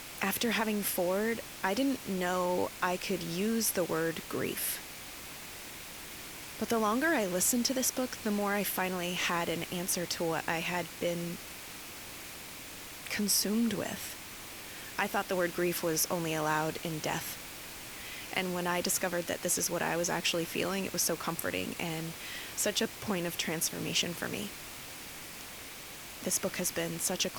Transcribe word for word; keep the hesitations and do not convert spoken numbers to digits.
After having Ford, I didn't know I could use the word grief. But the longer I listened to this book, the more I finally had an answer to what I had been consumed with. I thought the word grief was only allowed in death. And when I discovered that this is what I was actually feeling, it was so comforting and such a point of transformation for me. This book has been such a